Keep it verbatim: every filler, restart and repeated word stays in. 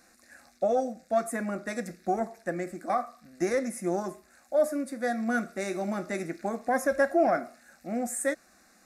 Ou pode ser manteiga de porco, que também fica, ó, delicioso. Ou se não tiver manteiga ou manteiga de porco, pode ser até com óleo. Um